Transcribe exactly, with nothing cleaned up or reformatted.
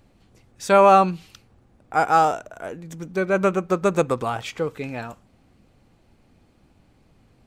So, um, uh, uh, blah, blah, blah, blah, blah, blah, blah, stroking out.